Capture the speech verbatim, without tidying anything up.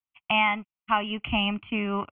and how you came to